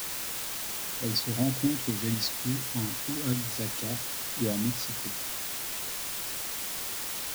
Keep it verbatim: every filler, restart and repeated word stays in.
Elle se rencontre au Jalisco, en Oaxaca et à Mexico.